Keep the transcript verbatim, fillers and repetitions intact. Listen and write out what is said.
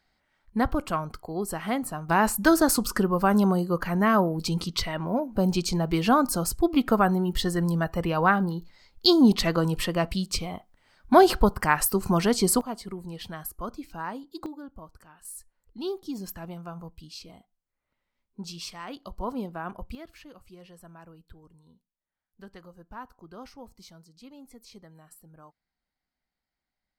Na początku zachęcam Was do zasubskrybowania mojego kanału, dzięki czemu będziecie na bieżąco z publikowanymi przeze mnie materiałami i niczego nie przegapicie. Moich podcastów możecie słuchać również na Spotify i Google Podcast. Linki zostawiam Wam w opisie. Dzisiaj opowiem Wam o pierwszej ofierze zamarłej Turni. Do tego wypadku doszło w tysiąc dziewięćset siedemnastym roku.